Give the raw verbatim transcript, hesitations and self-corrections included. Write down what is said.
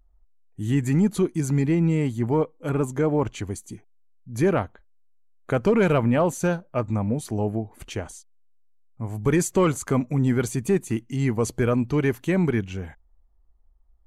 единицу измерения его разговорчивости, дирак, который равнялся одному слову в час. В Бристольском университете и в аспирантуре в Кембридже